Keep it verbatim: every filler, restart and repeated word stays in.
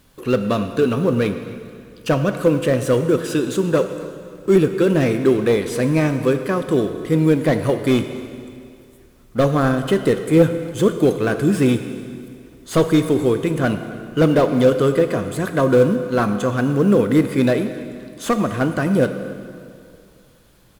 lẩm bẩm tự nói một mình. Trong mắt không che giấu được sự rung động. Uy lực cỡ này đủ để sánh ngang với cao thủ thiên nguyên cảnh hậu kỳ. Đóa hoa chết tiệt kia rốt cuộc là thứ gì? Sau khi phục hồi tinh thần, Lâm Động nhớ tới cái cảm giác đau đớn làm cho hắn muốn nổi điên khi nãy. Sắc mặt hắn tái nhợt.